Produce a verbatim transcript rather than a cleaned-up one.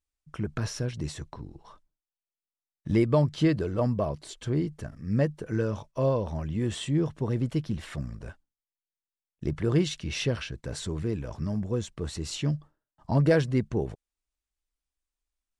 le passage des secours. Les banquiers de Lombard Street mettent leur or en lieu sûr pour éviter qu'il fonde. Les plus riches qui cherchent à sauver leurs nombreuses possessions engagent des pauvres